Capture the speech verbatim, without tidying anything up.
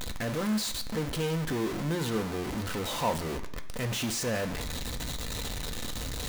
At last they came to a miserable little hovel, and she said,